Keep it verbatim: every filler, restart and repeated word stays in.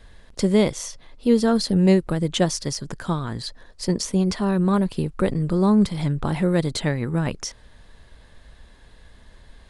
To this, he was also moved by the justice of the cause, since the entire monarchy of Britain belonged to him by hereditary right.